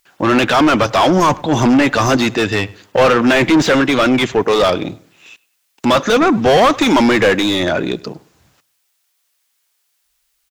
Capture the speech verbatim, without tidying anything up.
उन्होंने कहा मैं बताऊं आपको हमने कहां जीते थे, और नाइनटीन सेवेंटी वन की फोटोज आ गई। मतलब है बहुत ही मम्मी डैडी हैं यार ये तो।